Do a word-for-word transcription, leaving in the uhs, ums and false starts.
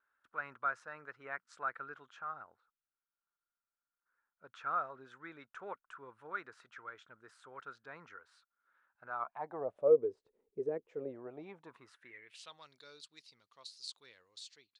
explained by saying that he acts like a little child. A child is really taught to avoid a situation of this sort as dangerous, and our agoraphobist is actually relieved of his fear if someone goes with him across the square or street.